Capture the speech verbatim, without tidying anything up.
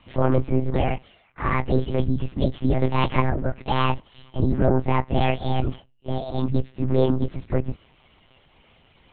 performances where uh, basically he just makes the other guy kind of look bad, and he rolls out there and and gets the win, gets his first